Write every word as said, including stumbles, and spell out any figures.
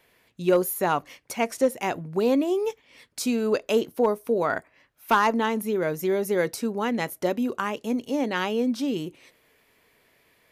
yourself. Text us at winning to eight four four, five nine zero, zero zero two one. That's W I N N I N G.